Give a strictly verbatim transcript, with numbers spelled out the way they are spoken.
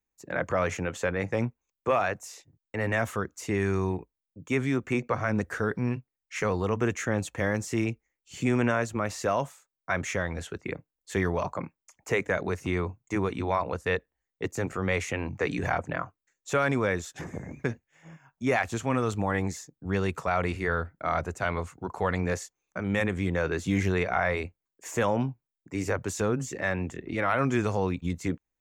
and I probably shouldn't have said anything, but in an effort to give you a peek behind the curtain, show a little bit of transparency, humanize myself, I'm sharing this with you. So you're welcome. Take that with you. Do what you want with it. It's information that you have now. So anyways, yeah, just one of those mornings, really cloudy here uh, at the time of recording this. And many of you know this. Usually I film these episodes and, you know, I don't do the whole YouTube